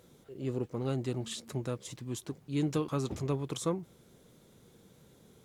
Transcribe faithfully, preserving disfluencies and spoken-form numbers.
Европаның әндерін тыңдап сөйтіп өстік. Енді қазір тыңдап отырсам,